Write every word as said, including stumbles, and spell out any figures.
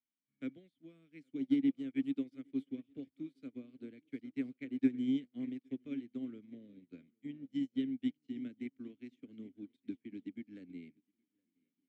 Bonsoir et soyez les bienvenus dans InfoSoir pour tout savoir de l'actualité en Calédonie, en métropole et dans le monde. Une dixième victime à déplorer sur nos routes depuis le début de l'année.